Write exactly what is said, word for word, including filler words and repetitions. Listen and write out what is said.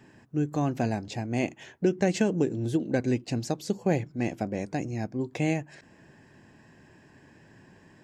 Nuôi con và làm cha mẹ được tài trợ bởi ứng dụng đặt lịch chăm sóc sức khỏe mẹ và bé tại nhà Bluecare.